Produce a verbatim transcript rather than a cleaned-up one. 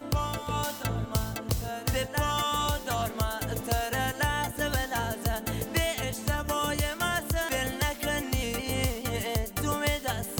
به پادار من تر لحظه به لحظه به اشتباه مسه بل نکنی تو می دست